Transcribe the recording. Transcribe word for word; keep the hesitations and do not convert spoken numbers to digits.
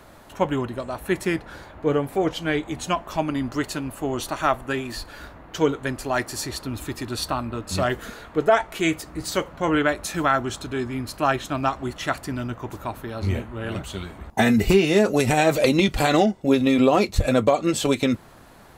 probably already got that fitted, but unfortunately it's not common in Britain for us to have these toilet ventilator systems fitted as standard. So yeah. But that kit, it took probably about two hours to do the installation on that with chatting and a cup of coffee, hasn't yeah, it really? Absolutely. And here we have a new panel with new light and a button, so we can